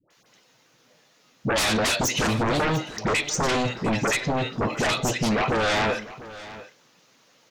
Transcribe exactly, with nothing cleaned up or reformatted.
Man ernährt sich von Würmern, Krebsen, Insekten und pflanzlichen Materialien.